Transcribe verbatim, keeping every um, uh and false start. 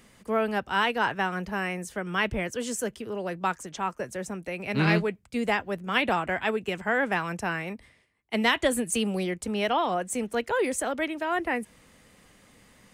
growing up, I got Valentines from my parents. It was just a cute little like box of chocolates or something. And mm-hmm. I would do that with my daughter. I would give her a Valentine. And that doesn't seem weird to me at all. It seems like, oh, you're celebrating Valentine's.